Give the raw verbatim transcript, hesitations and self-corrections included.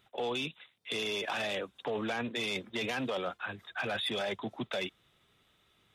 hoy eh, eh, poblan, eh, llegando a la, a la ciudad de Cucutay.